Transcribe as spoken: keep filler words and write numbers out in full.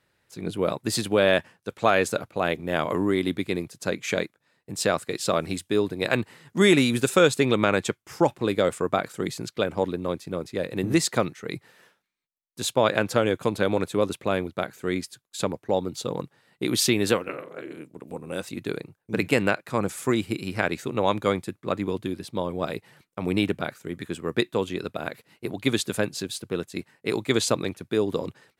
as well. This is where the players that are playing now are really beginning to take shape in Southgate's side, and he's building it. And really, he was the first England manager to properly go for a back three since Glenn Hoddle in nineteen ninety-eight. And in this country, despite Antonio Conte and one or two others playing with back threes, some aplomb and so on, it was seen as, oh, what on earth are you doing? But again, that kind of free hit he had, he thought, no, I'm going to bloody well do this my way, and we need a back three because we're a bit dodgy at the back. It will give us defensive stability. It will give us something to build on.